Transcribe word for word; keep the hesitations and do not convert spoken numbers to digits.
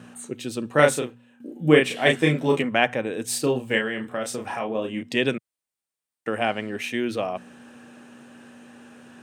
which is impressive. Which I think, looking back at it, it's still very impressive how well you did in after having your shoes off.